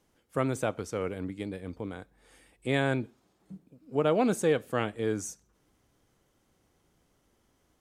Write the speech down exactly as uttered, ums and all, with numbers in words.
from this episode and begin to implement. And what I want to say up front is